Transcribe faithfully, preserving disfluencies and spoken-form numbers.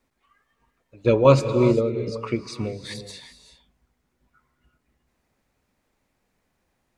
The worst wheel always creaks most.